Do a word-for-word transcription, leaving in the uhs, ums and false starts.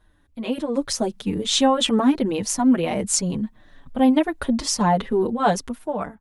And Ada looks like you. She always reminded me of somebody I had seen, but I never could decide who it was before.